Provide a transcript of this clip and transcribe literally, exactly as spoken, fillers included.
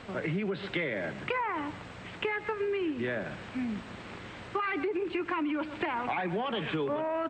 Uh, he was scared. Scared? Scared of me? Yeah. Hmm. Why didn't you come yourself? I wanted to, but... Oh,